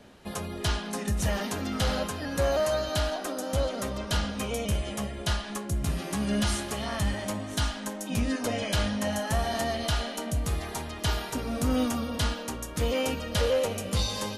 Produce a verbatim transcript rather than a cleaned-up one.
to the time of love, yeah. Blue skies, you and I, ooh, baby.